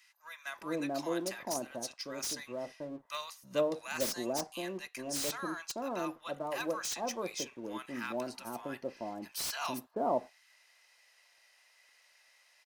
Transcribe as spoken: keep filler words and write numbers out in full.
remembering, remembering the context, the context that it's addressing, both the both blessings, the blessings and the concerns, and the concerns about whatever, about whatever situation, situation one happens, one happens to find himself. himself.